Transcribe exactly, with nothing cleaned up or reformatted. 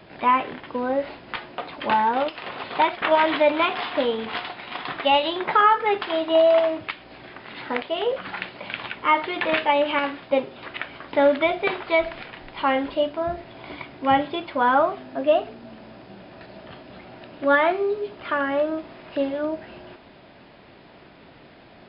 That equals twelve. Let's go on the next page. Getting complicated. Okay. After this, I have the. So this is just timetables, one to twelve. Okay. One times two